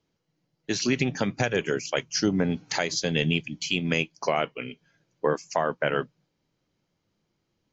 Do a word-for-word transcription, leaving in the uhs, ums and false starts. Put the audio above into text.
His leading competitors like Truman, Tyson, and even teammate Gladwin were far better.